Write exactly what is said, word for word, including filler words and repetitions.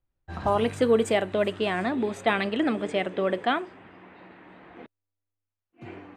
Horlicks കൂടി ചേർത്ത് കൊടുക്കുകയാണ്. ബൂസ്റ്റ് ആണെങ്കിൽ നമുക്ക് ചേർത്ത് കൊടുക്കാം.